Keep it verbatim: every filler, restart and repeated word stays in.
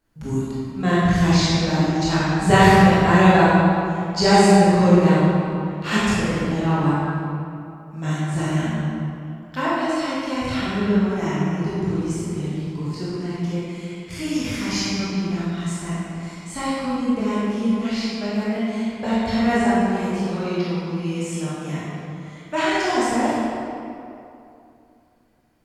بود. من خشم بریچم، زخم عربم، جزم کردم، حتم انقلابم. من زنم. قبل از حرکت همه به ما در مورد پلیس برلین گفته بودن که خیلی خشن و بیرم هستن. سعی کنید درگیر نشید وگرنه بدتر از امنیتی‌های جمهوری اسلامی هستند. و حتی اصلا